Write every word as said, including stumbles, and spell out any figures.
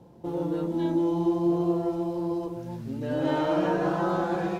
Namo Narayana.